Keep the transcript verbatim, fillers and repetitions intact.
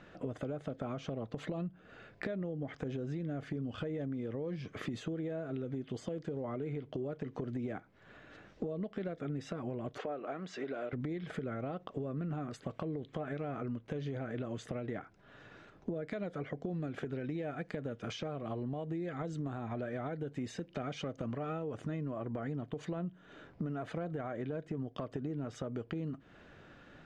وثلاثة عشر طفلا كانوا محتجزين في مخيم روج في سوريا الذي تسيطر عليه القوات الكردية. ونقلت النساء والأطفال أمس إلى أربيل في العراق، ومنها استقلوا الطائرة المتجهة إلى أستراليا. وكانت الحكومة الفيدرالية أكدت الشهر الماضي عزمها على إعادة ستة عشرة امرأة واثنين وأربعين طفلا من أفراد عائلات مقاتلين سابقين